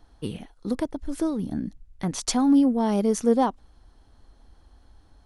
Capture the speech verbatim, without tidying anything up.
Look at the pavilion and tell me why it is lit up.